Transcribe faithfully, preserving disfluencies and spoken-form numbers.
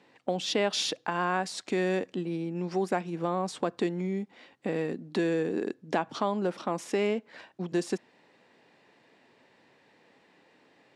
On cherche à ce que les nouveaux arrivants soient tenus euh, de, d'apprendre le français ou de se